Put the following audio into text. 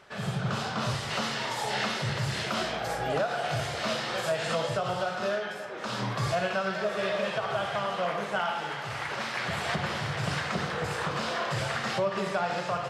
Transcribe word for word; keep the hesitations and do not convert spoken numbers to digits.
Yep. Nice little double duck there. And another good way to finish off that combo. Who's happy? Both these guys just on